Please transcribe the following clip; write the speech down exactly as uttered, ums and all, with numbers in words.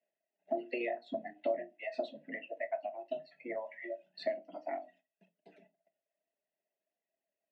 Un día, su mentor empieza a sufrir de cataratas y urge ser tratado.